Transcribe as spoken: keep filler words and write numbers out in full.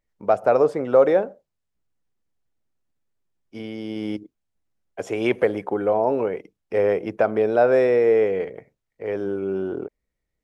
Bastardo sin Gloria y... Sí, peliculón, güey. Eh, y también la de... El